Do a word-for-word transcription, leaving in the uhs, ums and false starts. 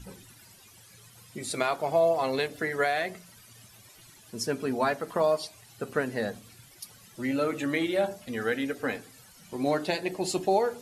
Use some alcohol on a lint-free rag and simply wipe across the print head. Reload your media and you're ready to print. For more technical support,